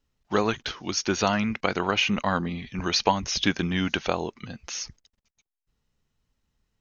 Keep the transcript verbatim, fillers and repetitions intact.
Relikt was designed by the Russian Army in response to the new developments.